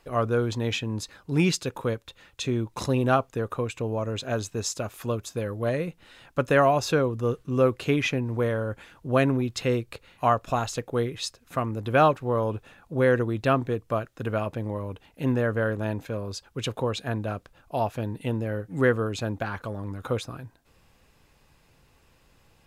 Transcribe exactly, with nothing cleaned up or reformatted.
are those nations least equipped to clean up their coastal waters as this stuff floats their way. But they're also the location where, when we take our plastic waste from the developed world, where do we dump it but the developing world, in their very landfills, which of course end up often in their rivers and back along their coastline.